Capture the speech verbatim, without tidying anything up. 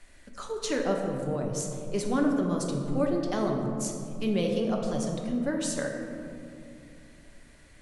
The culture of the voice is one of the most important elements in making a pleasant converser.